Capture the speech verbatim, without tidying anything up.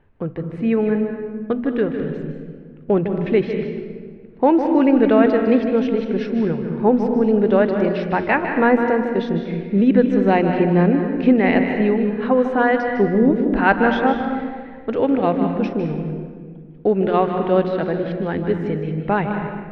und Beziehungen und Bedürfnissen und Pflichten. Homeschooling bedeutet nicht nur schlichte Schulung. Homeschooling bedeutet den Spagat meistern zwischen Liebe zu seinen Kindern, Kindererziehung, Haushalt, Beruf, Partnerschaft und obendrauf noch Beschulung. Obendrauf bedeutet aber nicht nur ein bisschen nebenbei.